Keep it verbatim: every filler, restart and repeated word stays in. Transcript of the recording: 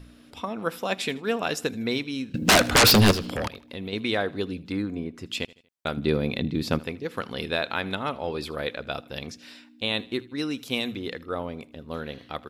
upon reflection, realize that maybe that person has a point, and maybe I really do need to change what I'm doing and do something differently, that I'm not always right about things. And it really can be a growing and learning opportunity.